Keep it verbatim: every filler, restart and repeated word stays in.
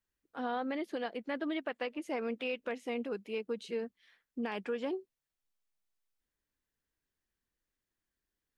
हाँ, मैंने सुना, इतना तो मुझे पता है कि सेवेंटी एट परसेंट होती है कुछ नाइट्रोजन।